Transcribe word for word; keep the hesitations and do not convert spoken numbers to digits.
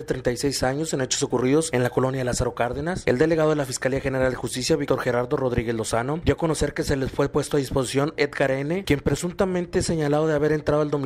treinta y seis años en hechos ocurridos en la colonia Lázaro Cárdenas, el delegado de la Fiscalía General de Justicia, Víctor Gerardo Rodríguez Lozano, dio a conocer que se les fue puesto a disposición Edgar N., quien presuntamente es señalado de haber entrado al domicilio